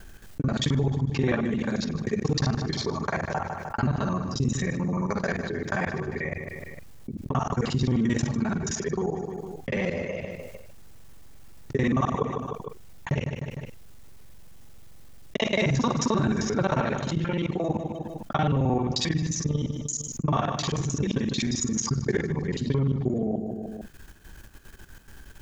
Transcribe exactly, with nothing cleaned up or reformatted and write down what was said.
中国系アメリカ人のテッド・チャンという人が書いたあなたの人生の物語というタイトルで、まあ、これ非常に名作なんですけど、えー、で、まあ、えーえー、そう、そうなんですよ。だから非常にこう、あの、忠実に、まあ、小説以上に忠実に作ってるので、非常にこう、